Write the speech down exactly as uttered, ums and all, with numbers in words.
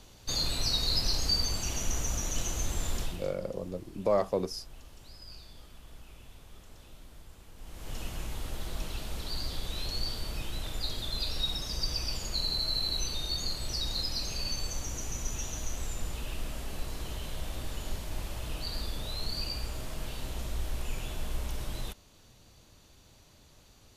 آه ولا ضايع خالص.